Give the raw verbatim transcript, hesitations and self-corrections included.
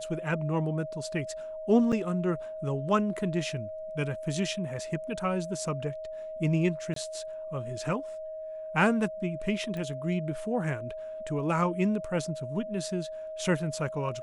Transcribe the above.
with abnormal mental states only under the one condition that a physician has hypnotized the subject in the interests of his health, and that the patient has agreed beforehand to allow in the presence of witnesses certain psychological